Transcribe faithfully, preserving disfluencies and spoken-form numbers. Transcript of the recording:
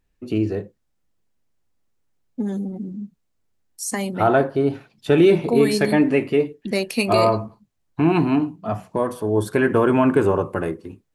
चीज है। हम्म। सही में। हालांकि चलिए एक कोई नहीं, सेकंड देखिए। आ, देखेंगे। हम्म हम्म ऑफ कोर्स वो उसके लिए डोरेमोन की जरूरत पड़ेगी।